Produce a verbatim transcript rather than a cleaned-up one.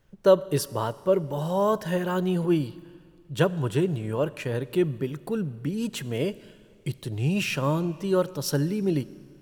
तब इस बात पर बहुत हैरानी हुई जब मुझे न्यूयॉर्क शहर के बिलकुल बीच में इतनी शांति और तसल्ली मिली।